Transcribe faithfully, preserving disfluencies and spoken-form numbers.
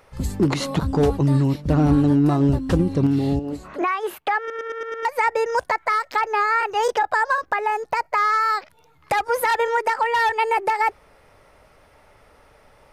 Gusto ko ang nota ng mga kanta mo. Nice ka, sabi mo tatak ka na. Day ka pa mang palang tatak. Tapos sabi mo dako lang na nadagat